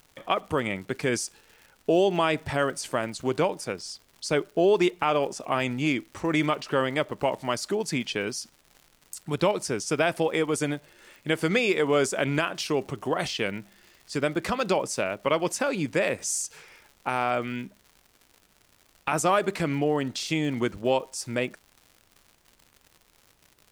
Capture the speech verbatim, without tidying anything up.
upbringing because all my parents' friends were doctors. So all the adults I knew pretty much growing up, apart from my school teachers, were doctors. So therefore it was an, you know, for me, it was a natural progression to then become a doctor. But I will tell you this, um, as I become more in tune with what makes